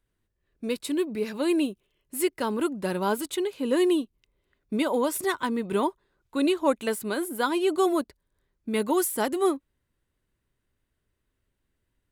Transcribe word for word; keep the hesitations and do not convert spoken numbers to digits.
مےٚ چھنہٕ بہوانٕے ز کمرک دروازٕ چھنہٕ ہلانٕے۔ مےٚ اوس نہٕ امہ برٛونٛہہ کنہ ہوٹلس منٛز زانٛہہ یہ گوٚمت۔ مےٚ گوٚو صدمہٕ۔